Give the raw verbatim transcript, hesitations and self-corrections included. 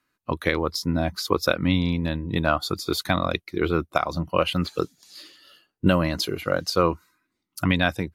okay, what's next? What's that mean? And, you know, so it's just kind of like there's a thousand questions, but no answers, right? So, I mean, I think